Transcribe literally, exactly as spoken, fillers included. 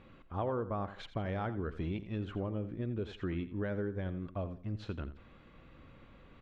Auerbach's biography is one of industry rather than of incident.